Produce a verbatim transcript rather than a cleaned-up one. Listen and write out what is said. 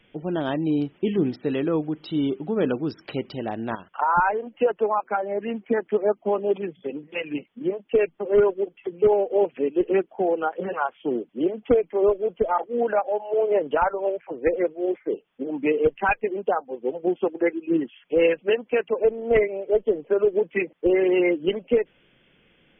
ubona ngani ilungiselelwe ukuthi kube lokuzikhethela na? Hayi, imithetho ngakhangela imithetho ekhona elizweni leli imithetho eyokuthi lo ovele ekhona engasuki, imithetho yokuthi akula omunye njalo okufuze ebuse kumbe ethathe intambo zombuso kuleli lizwe. Eh, sinemithetho eminingi etshengisela ukuthi eh imithetho